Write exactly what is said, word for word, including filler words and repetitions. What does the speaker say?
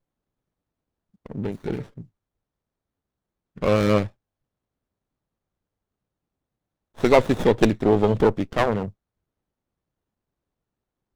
Bem interessante. Ah, você já assistiu aquele Trovão Tropical, não?